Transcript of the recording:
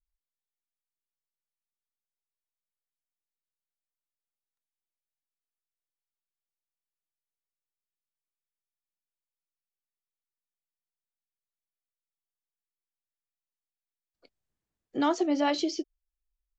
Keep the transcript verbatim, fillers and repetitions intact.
Nossa, mas eu acho isso